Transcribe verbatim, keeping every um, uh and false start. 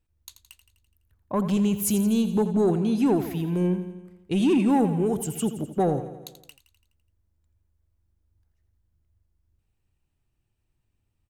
Ọ̀gìnìtì ni gbogbo òní yóò fi mú, èyí yóò mú òtútù púpọ̀.